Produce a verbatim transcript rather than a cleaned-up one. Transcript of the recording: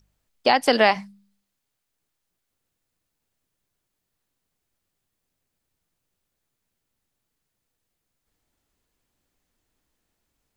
क्या चल रहा है?